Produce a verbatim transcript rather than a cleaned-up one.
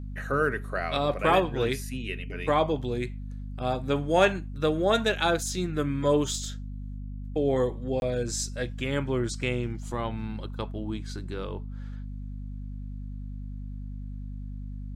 heard a crowd, uh, but probably, I didn't really see anybody. Probably. Uh, the one the one that I've seen the most for was a Gamblers game from a couple weeks ago.